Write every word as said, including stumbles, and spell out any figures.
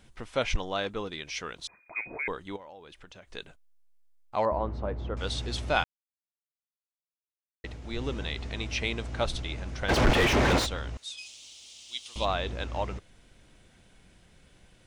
professional liability insurance, where you are always protected. Our on-site service is fast. We eliminate any chain of custody and transportation concerns. We provide an audit